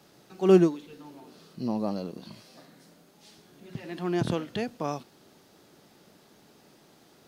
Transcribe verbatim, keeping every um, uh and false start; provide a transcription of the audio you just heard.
ক'লৈ লৈ গৈছিলে নগাঁও নগাঁৱলৈ লৈ গৈছে এনেধৰণে আচলতে